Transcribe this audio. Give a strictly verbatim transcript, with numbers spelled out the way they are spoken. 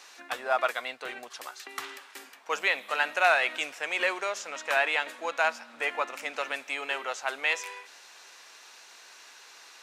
ayuda de aparcamiento y mucho más. Pues bien, con la entrada de quince mil euros se nos quedarían cuotas de cuatrocientos veintiún euros al mes